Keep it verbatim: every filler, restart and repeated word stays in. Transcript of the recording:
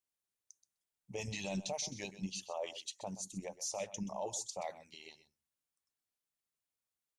Wenn dir dein Taschengeld nicht reicht, kannst du ja Zeitung austragen gehen.